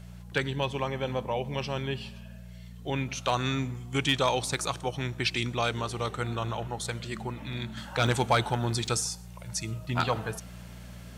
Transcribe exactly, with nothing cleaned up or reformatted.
denke ich mal, so lange werden wir brauchen wahrscheinlich. Und dann wird die da auch sechs, acht Wochen bestehen bleiben. Also da können dann auch noch sämtliche Kunden gerne vorbeikommen und sich das reinziehen, die nicht ah. auf dem Fest.